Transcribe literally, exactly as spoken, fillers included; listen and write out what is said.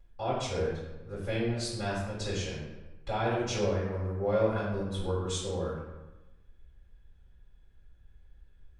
Oughtred, the famous mathematician, died of joy when the royal emblems were restored.